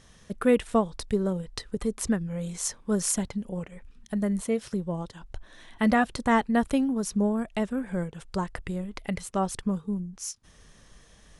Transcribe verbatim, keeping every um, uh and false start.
The great vault below it, with its memories, was set in order, and then safely walled up, and after that nothing was more ever heard of Blackbeard and his lost Mohuns.